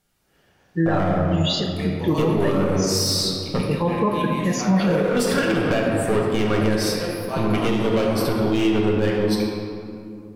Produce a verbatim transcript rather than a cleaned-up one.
Lors du circuit Tour Vikings et remporte le classement général. It was kind of a back and forth game, I guess. In the beginning, the Vikings took the lead and the Bengals